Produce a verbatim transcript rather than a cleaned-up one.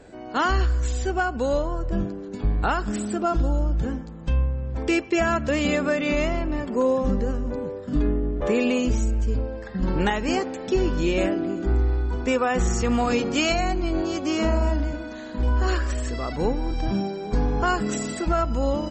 Ах, свобода, ах, свобода, ты пятое время года, ты листик на ветке ели, ты восьмой день недели. Ах, свобода, ах, свобода.